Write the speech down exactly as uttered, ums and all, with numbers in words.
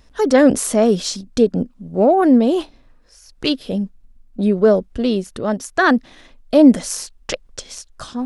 I don't say she didn't warn me. Speaking, you will please to understand, in the strictest calm.